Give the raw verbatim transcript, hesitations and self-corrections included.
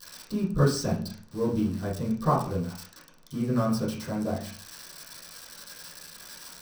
D percent will be, I think, profit enough, even on such a transaction.